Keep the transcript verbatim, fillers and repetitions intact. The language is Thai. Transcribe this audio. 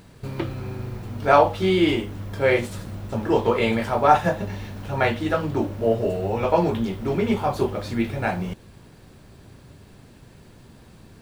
แล้วพี่เคยสำรวจตัวเองไหมครับว่าทำไมพี่ต้องดุโมโหแล้วก็หงุดหงิดดูไม่มีความสุขกับชีวิตขนาดนี้